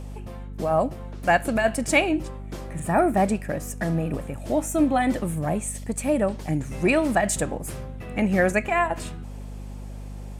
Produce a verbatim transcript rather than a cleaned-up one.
Well, that's about to change, because our Veggie Crisps are made with a wholesome blend of rice, potato, and real vegetables. And here's a catch.